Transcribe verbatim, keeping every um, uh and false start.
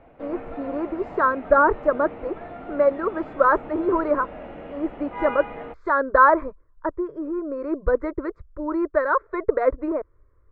ਇਸ ਹੀਰੇ ਦੀ ਸ਼ਾਨਦਾਰ ਚਮਕ ਤੇ ਮੈਨੂੰ ਵਿਸ਼ਵਾਸ ਨਹੀਂ ਹੋ ਰਿਹਾ। ਇਸ ਦੀ ਚਮਕ ਸ਼ਾਨਦਾਰ ਹੈ ਅਤੇ ਇਹ ਮੇਰੇ ਬਜਟ ਵਿੱਚ ਪੂਰੀ ਤਰ੍ਹਾਂ ਫਿੱਟ ਬੈਠਦੀ ਹੈ।